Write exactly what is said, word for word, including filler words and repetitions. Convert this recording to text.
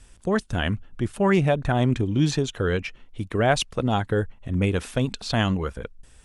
Fourth time, before he had time to lose his courage, he grasped the knocker and made a faint sound with it.